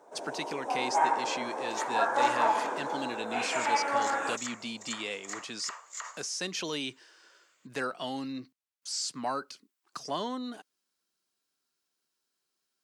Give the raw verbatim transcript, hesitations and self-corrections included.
this particular case, the issue is that they have implemented a new service called W D D A, which is essentially their own smart clone.